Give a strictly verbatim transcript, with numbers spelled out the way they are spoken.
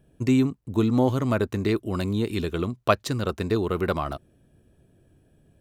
ന്തിയും ഗുൽമോഹർ മരത്തിന്റെ ഉണങ്ങിയ ഇലകളും പച്ചനിറത്തിന്റെ ഉറവിടമാണ്.